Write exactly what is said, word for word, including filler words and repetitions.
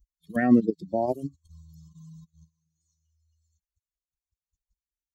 It's rounded at the bottom.